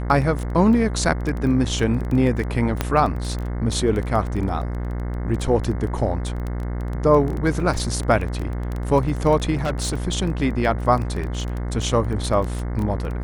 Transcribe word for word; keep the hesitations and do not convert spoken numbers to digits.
I have only accepted the mission near the King of France, Monsieur le Cardinal, retorted the Comte, though with less asperity, for he thought he had sufficiently the advantage to show himself moderate.